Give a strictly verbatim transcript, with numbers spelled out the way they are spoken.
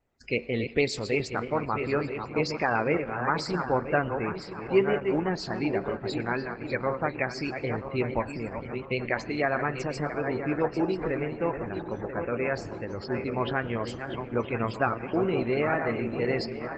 que el peso de esta formación es cada vez más importante. Tiene una salida profesional que roza casi el cien por cien. En Castilla-La Mancha se ha producido un incremento en las convocatorias de los últimos años, lo que nos da una idea del interés